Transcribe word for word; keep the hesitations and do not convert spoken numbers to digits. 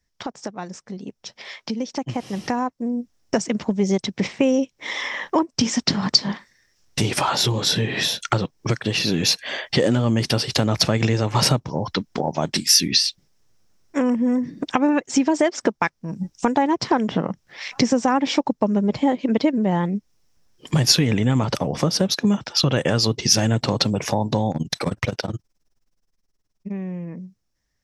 trotzdem alles geliebt. Die Lichterketten im Garten, das improvisierte Buffet und diese Torte. Die war so süß. Also wirklich süß. Ich erinnere mich, dass ich danach zwei Gläser Wasser brauchte. Boah, war die süß. Mhm. Aber sie war selbst gebacken von deiner Tante. Diese Sahne-Schokobombe mit, Her- mit Himbeeren. Meinst du, Jelena macht auch was selbstgemachtes oder eher so Designertorte mit Fondant und Goldblättern? Hm.